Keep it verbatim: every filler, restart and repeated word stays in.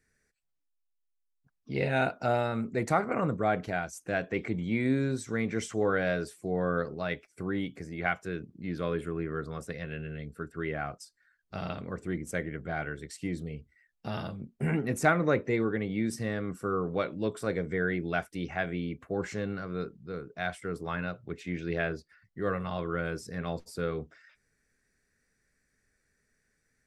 Yeah, um, they talked about on the broadcast that they could use Ranger Suarez for like three, because you have to use all these relievers unless they end an inning for three outs um, or three consecutive batters, excuse me. Um, it sounded like they were going to use him for what looks like a very lefty heavy portion of the, the Astros lineup, which usually has Yordan Alvarez and also